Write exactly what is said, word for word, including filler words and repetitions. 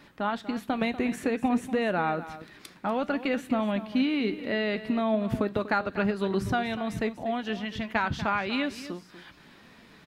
Então, acho que isso também tem que ser considerado. A outra questão aqui, é, que não foi tocada para resolução, e eu não sei onde a gente encaixar isso,